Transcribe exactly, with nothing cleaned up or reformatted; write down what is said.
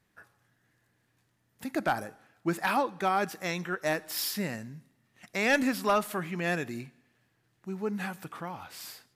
Think about it. Without God's anger at sin and his love for humanity, we wouldn't have the cross.